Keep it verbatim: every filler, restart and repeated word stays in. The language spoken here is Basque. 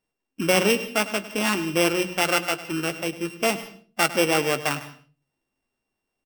Berriz pasatzean berriz harrapatzen bazaituzte, papera bota.